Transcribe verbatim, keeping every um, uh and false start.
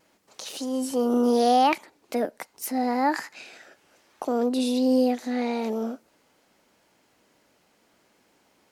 cuisinière, docteur, conduire... Euh...